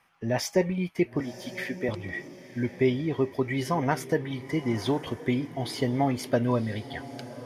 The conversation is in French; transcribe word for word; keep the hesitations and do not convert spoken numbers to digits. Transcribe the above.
La stabilité politique fut perdue, le pays reproduisant l'instabilité des autres pays anciennement hispano-américains.